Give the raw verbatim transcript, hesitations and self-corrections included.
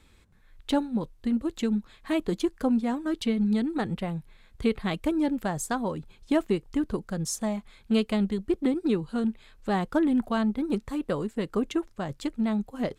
Trong một tuyên bố chung, hai tổ chức Công giáo nói trên nhấn mạnh rằng thiệt hại cá nhân và xã hội do việc tiêu thụ cần sa ngày càng được biết đến nhiều hơn và có liên quan đến những thay đổi về cấu trúc và chức năng của hệ